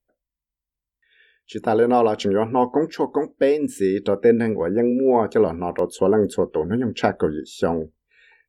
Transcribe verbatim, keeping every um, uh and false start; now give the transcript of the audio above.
chỉ ta lên nó là chừng đó nó cũng cho cũng bên gì cho tên thằng của dân mua cho là nó cho số lần số tổ nó dùng chắc cái gì xong